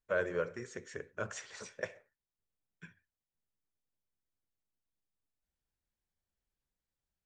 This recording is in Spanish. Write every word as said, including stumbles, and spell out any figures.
Para divertirse, excel- excelente.